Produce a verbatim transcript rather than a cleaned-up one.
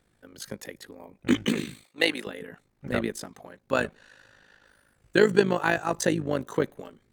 It's going to take too long. Maybe later. Maybe okay. at some point. But there have been, mo- I, I'll tell you one quick one.